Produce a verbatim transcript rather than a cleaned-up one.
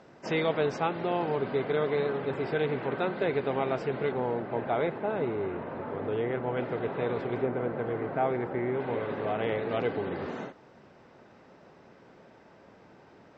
Sigo pensando porque creo que decisiones importantes hay que tomarlas siempre con, con cabeza, y cuando llegue el momento que esté lo suficientemente meditado y decidido, pues lo haré, lo haré público.